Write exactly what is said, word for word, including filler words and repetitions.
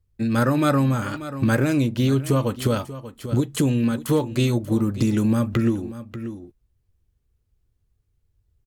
marom aroma ma rangigi ocwak ocwak gucung ma twokgi ogudo odilo ma blue.